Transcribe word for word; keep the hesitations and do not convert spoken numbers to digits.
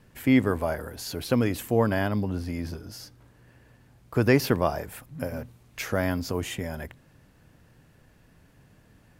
fever virus or some of these foreign animal diseases, could they survive uh, transoceanic?